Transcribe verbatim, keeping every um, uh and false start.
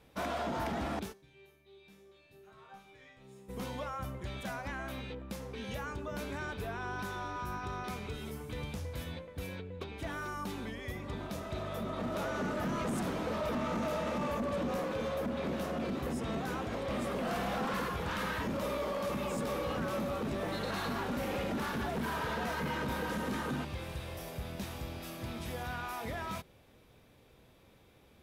Buat rintangan yang menghadap kami balas selalu